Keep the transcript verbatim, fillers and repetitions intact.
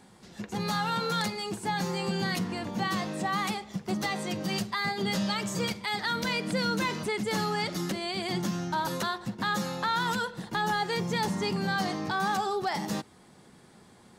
Tomorrow morning sounding like a bad time, cause basically I look like shit and I'm way too wrecked to deal with this. Oh, oh, oh, oh, I'd rather just ignore it all. Well,